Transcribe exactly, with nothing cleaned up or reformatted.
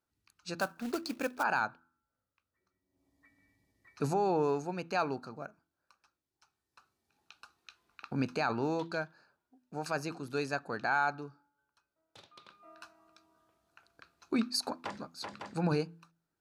Já tá tudo aqui preparado. Eu vou, eu vou meter a louca agora. Vou meter a louca. Vou fazer com os dois acordados. Ui, esconde. Nossa, vou morrer.